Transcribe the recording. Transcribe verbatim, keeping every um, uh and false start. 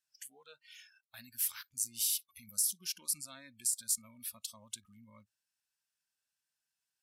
wurde. Einige fragten sich, ob ihm was zugestoßen sei, bis der Snowden-Vertraute Greenwald